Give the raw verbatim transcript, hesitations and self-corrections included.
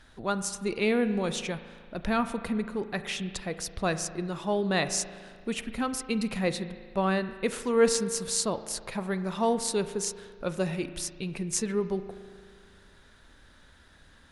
Once to the air and moisture, a powerful chemical action takes place in the whole mass, which becomes indicated by an efflorescence of salts covering the whole surface of the heaps in considerable